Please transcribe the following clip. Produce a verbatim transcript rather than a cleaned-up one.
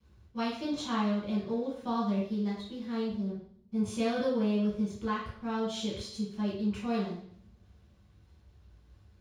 Wife and child and old father he left behind him, and sailed away with his black prowed ships to fight in Troyland.